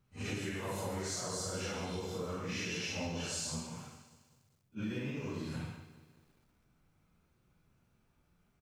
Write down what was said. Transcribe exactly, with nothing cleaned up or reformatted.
این فکرها فاقی سراسر جهان افتادن پیش چشمام مجسم کنم. لنین رو دیدم.